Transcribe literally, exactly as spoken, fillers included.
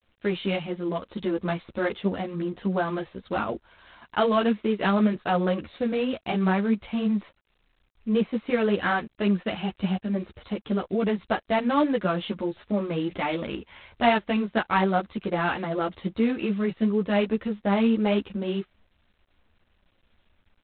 fresh air has a lot to do with my spiritual and mental wellness as well. A lot of these elements are linked for me, and my routines necessarily aren't things that have to happen in particular orders, but they're non-negotiables for me daily. They are things that I love to get out and I love to do every single day because they make me